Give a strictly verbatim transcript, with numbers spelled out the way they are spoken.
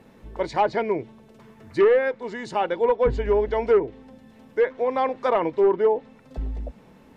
ਪ੍ਰਸ਼ਾਸਨ ਨੂੰ, ਜੇ ਤੁਸੀਂ ਸਾਡੇ ਕੋਲੋਂ ਕੋਈ ਸਹਿਯੋਗ ਚਾਹੁੰਦੇ ਹੋ ਤੇ ਉਹਨਾਂ ਨੂੰ ਘਰਾਂ ਨੂੰ ਤੋੜ ਦਿਓ।